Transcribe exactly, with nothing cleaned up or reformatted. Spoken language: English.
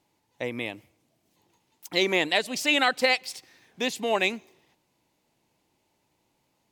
Amen. Amen. As we see in our text this morning,